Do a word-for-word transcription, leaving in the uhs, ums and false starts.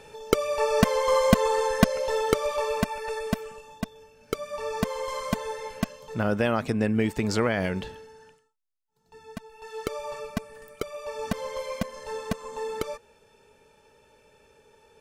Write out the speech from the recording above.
Now then I can then move things around.